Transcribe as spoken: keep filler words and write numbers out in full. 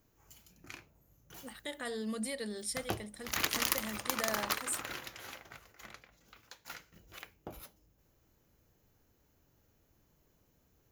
الحقيقة المدير الشركة اللي دخلت دخلت فيها جديدة تحس.